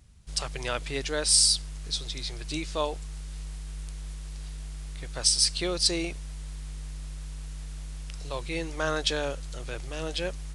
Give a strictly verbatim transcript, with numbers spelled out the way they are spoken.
type in the I P address. This one's using the default. Go past the security, log in, manager, and then manager.